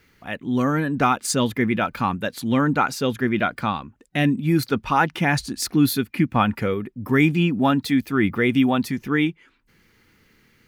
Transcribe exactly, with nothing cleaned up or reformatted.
at learn dot sales gravy dot com. That's learn dot sales gravy dot com. And use the podcast exclusive coupon code gravy one two three, gravy one two three.